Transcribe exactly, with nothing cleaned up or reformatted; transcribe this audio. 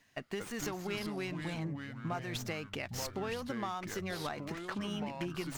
This is a win-win-win Mother's Day gift. Spoil the moms in your life with clean, vegan